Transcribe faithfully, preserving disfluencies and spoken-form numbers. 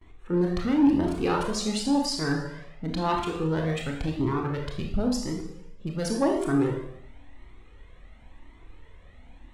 From the time you left the office yourself, sir, until after the letters were taken out of it to be posted, he was away from it.